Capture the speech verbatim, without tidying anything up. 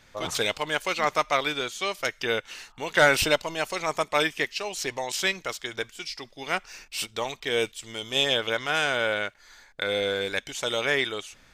Écoute, ah. c'est la première fois que j'entends parler de ça, fait que moi, quand c'est la première fois que j'entends parler de quelque chose, c'est bon signe, parce que d'habitude, je suis au courant, je, donc euh, tu me mets vraiment euh, euh, la puce à l'oreille, là.